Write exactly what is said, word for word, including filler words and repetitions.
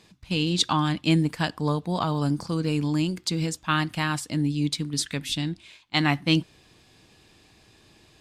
page on In the Cut Global. I will include a link to his podcast in the YouTube description. And I think